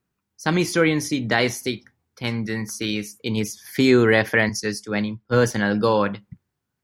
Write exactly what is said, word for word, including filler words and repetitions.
Some historians see deistic tendencies in his few references to an impersonal God.